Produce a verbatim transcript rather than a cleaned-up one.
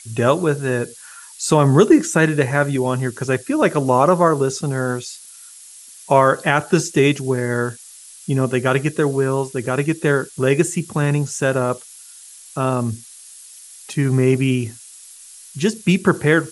dealt with it. So I'm really excited to have you on here because I feel like a lot of our listeners are at the stage where, you know, they got to get their wills, they got to get their legacy planning set up um, to maybe just be prepared